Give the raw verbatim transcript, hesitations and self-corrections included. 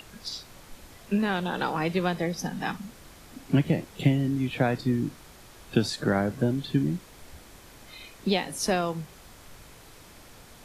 No, no, no. I do understand them. Okay. Can you try to describe them to me? Yeah, so